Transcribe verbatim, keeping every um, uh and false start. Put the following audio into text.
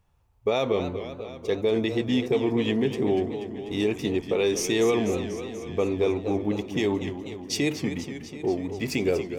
babam caggal nde heedi kabaruji météo yeltini paray sewal mum bangal goguji kewɗi certuɗi o udditingal